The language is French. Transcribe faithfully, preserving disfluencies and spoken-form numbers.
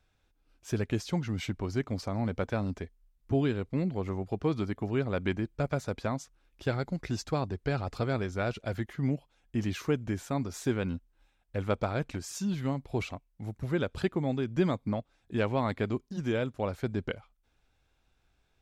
C'est la question que je me suis posée concernant les paternités. Pour y répondre, je vous propose de découvrir la B D Papa Sapiens, qui raconte l'histoire des pères à travers les âges avec humour et les chouettes dessins de Sévanie. Elle va paraître le six juin prochain. Vous pouvez la précommander dès maintenant et avoir un cadeau idéal pour la fête des pères.